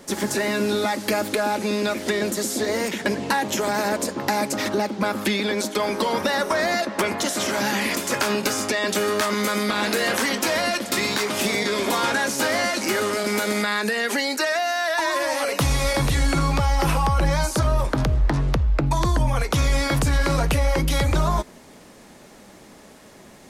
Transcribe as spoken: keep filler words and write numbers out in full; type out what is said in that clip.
To pretend like I've got nothing to say, and I try to act like my feelings don't go that way. But just try to understand you're on my mind every day. Do you hear what I say? You're on my mind every day.